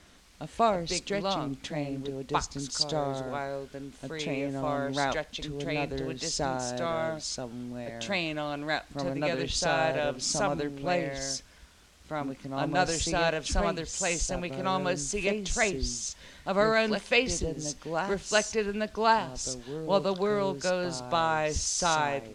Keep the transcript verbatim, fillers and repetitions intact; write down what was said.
A far a stretching train to a distant star, wild and free, a train a far on route stretching to train to a distant star, somewhere, a train on route from to the other side of some other place, from we can another side of some other place, and we can almost see a trace of our own faces reflected in the glass, while the world goes by side